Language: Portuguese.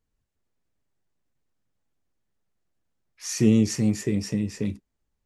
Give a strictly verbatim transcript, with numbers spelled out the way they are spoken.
Sim, sim, sim, sim, sim.